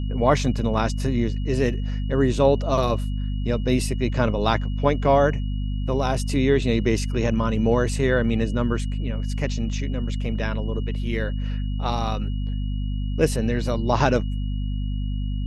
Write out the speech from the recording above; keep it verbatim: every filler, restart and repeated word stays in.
in Washington the last two years? Is it a result of, you know, basically kind of a lack of point guard the last two years? You know, you basically had Monty Morris here. I mean, his numbers, you know, his catch and shoot numbers came down a little bit here. Um, listen, there's a lot of